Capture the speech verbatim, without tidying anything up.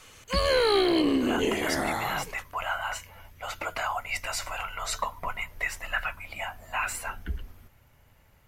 Durante las primeras temporadas, los protagonistas fueron los componentes de la familia Lassa.